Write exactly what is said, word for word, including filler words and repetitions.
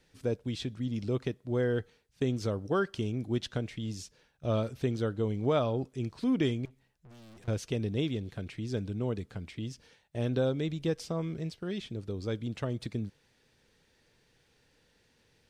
that we should really look at where things are working, which countries uh, things are going well, including uh, Scandinavian countries and the Nordic countries, and uh, maybe get some inspiration of those. I've been trying to convince